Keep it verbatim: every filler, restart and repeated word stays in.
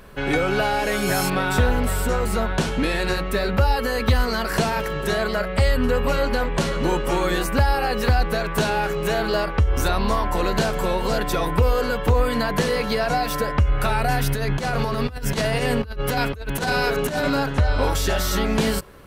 Yo'llaring chin so'zim, meni telbadiganlar haqdirlar. Endi bildim, bu poyezdlar ajratar taqdirlar. Zamon qo'lida qo'g'irchoq bo'lib o'ynadik, yarashdi, qarashdi karmonimizga. Endi taqdir taqdirlar o'xshashingiz